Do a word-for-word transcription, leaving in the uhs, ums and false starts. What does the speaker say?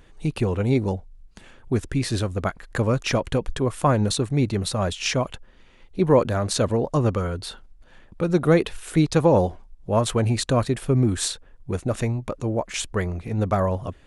he killed an eagle. With pieces of the back cover chopped up to a fineness of medium-sized shot, he brought down several other birds. But the great feat of all was when he started for moose, with nothing but the watch spring in the barrel